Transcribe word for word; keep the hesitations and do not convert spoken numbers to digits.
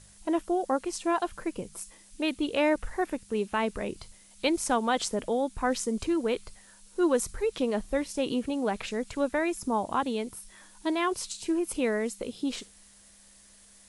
and a full orchestra of crickets made the air perfectly vibrate, insomuch that old Parson Too-Wit, who was preaching a Thursday evening lecture to a very small audience, announced to his hearers that he should